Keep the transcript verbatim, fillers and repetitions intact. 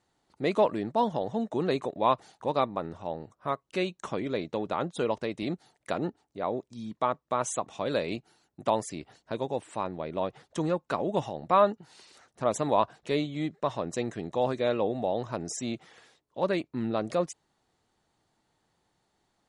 美國聯邦航空管理局話，嗰架民航客機距離導彈墜落地點僅有二百八十海里。當時喺嗰個範圍內仲有九個航班。泰勒森話，基於北韓政權過去嘅魯莽行事，我哋唔能夠